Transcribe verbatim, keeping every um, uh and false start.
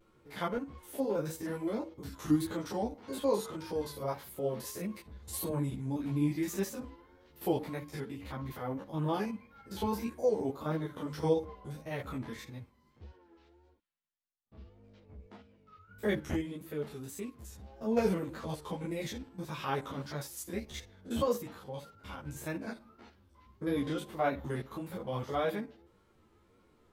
Cabin full leather steering wheel with cruise control, as well as controls for that Ford Sync Sony multimedia system. Full connectivity can be found online, as well as the auto climate control with air conditioning. Very premium feel to the seats, a leather and cloth combination with a high contrast stitch, as well as the cloth pattern centre. Really does provide great comfort while driving.